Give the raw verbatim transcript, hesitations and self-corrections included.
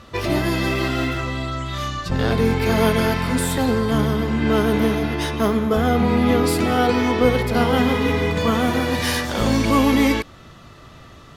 Jadikan aku selamanya hamba-Mu yang selalu bertakwa. Ampuni